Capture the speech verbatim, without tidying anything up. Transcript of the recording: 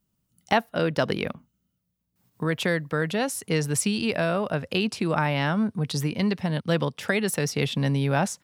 F O W. Richard Burgess is the C E O of A two I M, which is the independent label trade association in the U S.